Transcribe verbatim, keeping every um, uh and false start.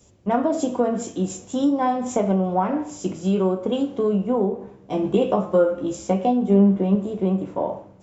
Number sequence is T nine seven one six zero three two U and date of birth is second June twenty twenty-four.